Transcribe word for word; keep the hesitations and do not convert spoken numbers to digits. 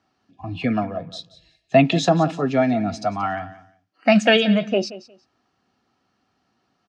on human rights. Thank you so much for joining us, Tamara. Thanks for the invitation.